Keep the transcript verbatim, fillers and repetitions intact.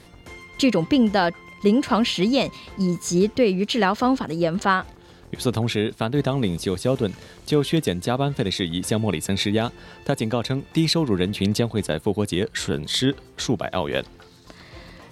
这种病的临床实验以及对于治疗方法的研发。与此同时，反对党领袖肖顿就削减加班费的事宜向莫里森施压。他警告称，低收入人群将会在复活节损失数百澳元。